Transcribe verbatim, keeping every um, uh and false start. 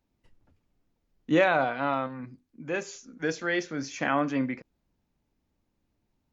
Yeah, um, this this race was challenging because